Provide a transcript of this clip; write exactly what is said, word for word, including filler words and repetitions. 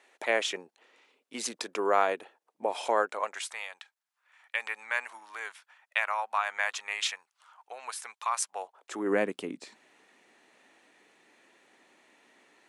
passion, easy to deride, but hard to understand. And in men who live at all by imagination, almost impossible to eradicate.